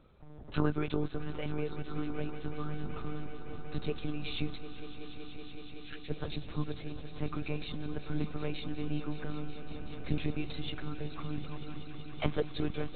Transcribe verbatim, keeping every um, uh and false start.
However, it also has areas with high rates of violent crime, particularly shooting, such as poverty, segregation, and the proliferation of illegal guns, contribute to Chicago's crime problem. Efforts to address